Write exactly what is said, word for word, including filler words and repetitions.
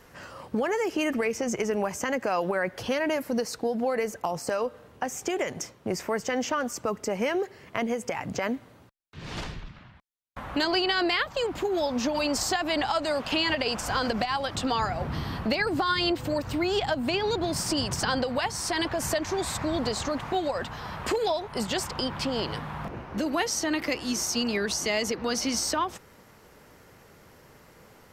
One of the heated races is in West Seneca, where a candidate for the school board is also a student. News four's Jen Shantz spoke to him and his dad. Jen? Nalina, Matthew Poole joins seven other candidates on the ballot tomorrow. They're vying for three available seats on the West Seneca Central School District Board. Poole is just eighteen. The West Seneca East senior says it was his sophomore